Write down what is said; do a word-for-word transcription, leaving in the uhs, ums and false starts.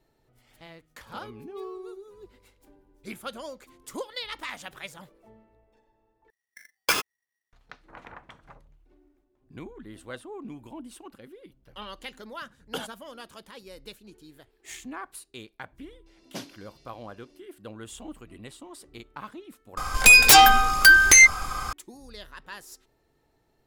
Euh, comme nous. Il faut donc tourner la page à présent. Nous, les oiseaux, nous grandissons très vite. En quelques mois, nous avons notre taille définitive. Schnaps et Happy quittent leurs parents adoptifs dans le centre de naissance et arrivent pour la... Tous les rapaces